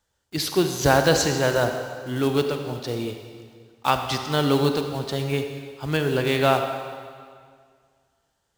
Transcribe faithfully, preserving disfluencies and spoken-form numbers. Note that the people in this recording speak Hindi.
इसको ज़्यादा से ज़्यादा लोगों तक पहुंचाइए। आप जितना लोगों तक पहुंचाएंगे हमें लगेगा